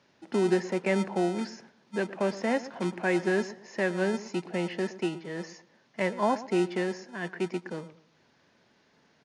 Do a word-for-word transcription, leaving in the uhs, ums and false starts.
To the second pose, the process comprises seven sequential stages, and all stages are critical.